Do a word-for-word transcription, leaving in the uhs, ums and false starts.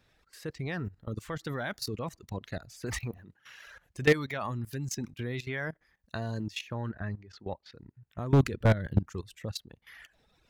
sitting in, or the first ever episode of the podcast, Sitting In. Today we get on Vincent Drazier and Sean Angus Watson. I will get better intros, trust me.